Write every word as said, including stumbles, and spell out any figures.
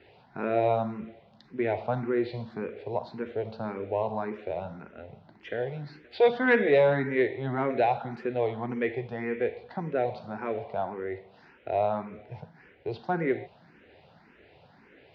Um, we have fundraising for, for lots of different uh, wildlife and, and charities. So if you're in the area and you're, you're around Accrington, or you want to make a day of it, come down to the Haworth Gallery. Um, there's plenty of